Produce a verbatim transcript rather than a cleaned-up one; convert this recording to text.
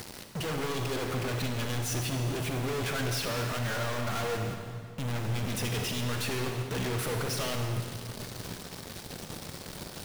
get really good at projecting minutes. If you if you're really trying to start on your own, I would, you know, maybe take a team or two that you were focused on